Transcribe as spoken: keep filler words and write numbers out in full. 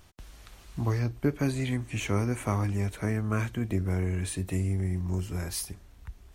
باید بپذیریم که شاهد فعالیتهای محدودی برای رسیدگی به این موضوع هستیم.